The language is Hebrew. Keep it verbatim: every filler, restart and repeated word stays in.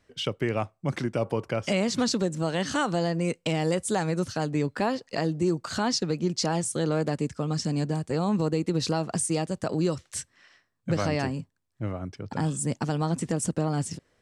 שפירה, מקליטה פודקאסט. יש משהו בדבריך, אבל אני אאלץ להעמיד אותך על דיוקה, על דיוקך, שבגיל תשע עשרה לא ידעתי את כל מה שאני יודעת היום, ועוד הייתי בשלב עשיית הטעויות בחיי. הבנתי אותך. אז, אבל מה רצית לספר על